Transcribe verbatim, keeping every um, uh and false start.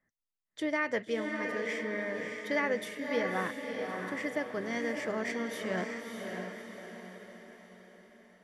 最大的变化就是最大的区别吧，就是在国内的时候上学